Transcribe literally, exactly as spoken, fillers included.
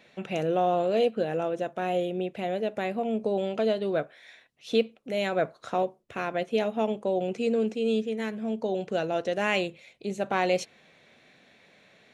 วางแผนรอ เฮ้ย เผื่อเราจะไป มี แพลน ว่าจะไปฮ่องกง ก็จะดูแบบคลิปแนวแบบเขาพาไปเที่ยวฮ่องกง ที่นู่นที่นี่ที่นั่น ฮ่องกง เผื่อเราจะได้ inspiration